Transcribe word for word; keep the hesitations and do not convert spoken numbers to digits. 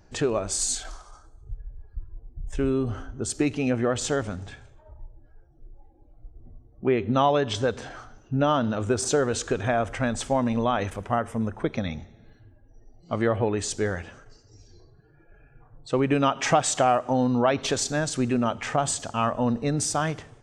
to us through the speaking of your servant. We acknowledge that none of this service could have transforming life apart from the quickening of your Holy Spirit. So we do not trust our own righteousness. We do not trust our own insight.